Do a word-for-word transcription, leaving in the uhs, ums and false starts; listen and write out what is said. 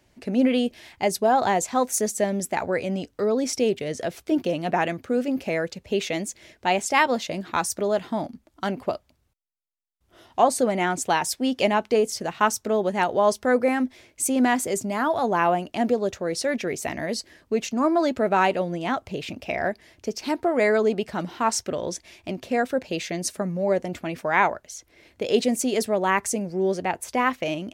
community, as well as health systems that were in the early stages of thinking about improving care to patients by establishing hospital at home, unquote. Also announced last week in updates to the Hospital Without Walls program, C M S is now allowing ambulatory surgery centers, which normally provide only outpatient care, to temporarily become hospitals and care for patients for more than twenty-four hours. The agency is relaxing rules about staffing